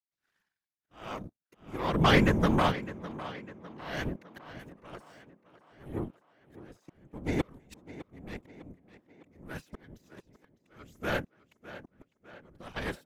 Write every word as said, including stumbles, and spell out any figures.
Um, you are mine in the mind, in the mind, in the mind, in the mind, in us, you, we, we, we make investments, that, that, that, the highest